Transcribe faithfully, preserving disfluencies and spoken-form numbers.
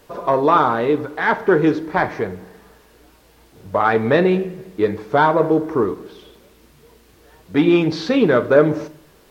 alive after his passion by many infallible proofs, being seen of them